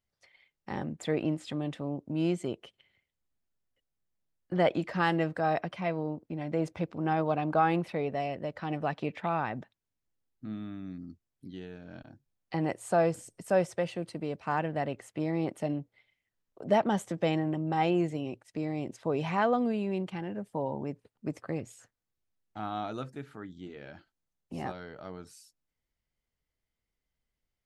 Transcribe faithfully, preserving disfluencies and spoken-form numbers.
um, through instrumental music, that you kind of go, okay, well, you know, these people know what I'm going through. They're, they're kind of like your tribe. Mm, yeah. And it's so, so special to be a part of that experience. And that must have been an amazing experience for you. How long were you in Canada for with, with Chris? Uh, I lived there for a year. Yeah. So I was